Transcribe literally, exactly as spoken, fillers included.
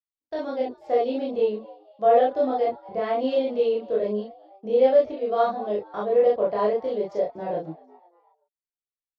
മകൻ സലീമിന്റെയും വളർത്തുമകൻ ഡാനിയേലിന്റെയും തുടങ്ങി നിരവധി വിവാഹങ്ങൾ അവരുടെ കൊട്ടാരത്തിൽ വെച്ച് നടന്നു.